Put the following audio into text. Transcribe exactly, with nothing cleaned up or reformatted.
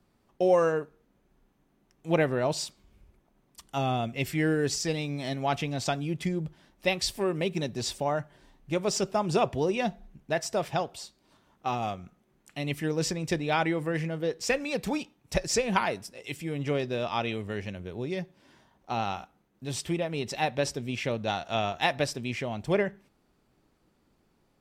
or whatever else. Um, if you're sitting and watching us on YouTube, thanks for making it this far. Give us a thumbs up, will you? That stuff helps. Um, and if you're listening to the audio version of it, send me a tweet. T- say hi if you enjoy the audio version of it, will you? Uh, just tweet at me. It's at Best of V Show. Uh, at Best of V Show on Twitter.